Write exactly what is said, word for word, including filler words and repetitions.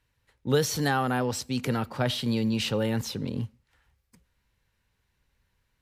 Listen now, and I will speak, and I'll question you, and you shall answer me.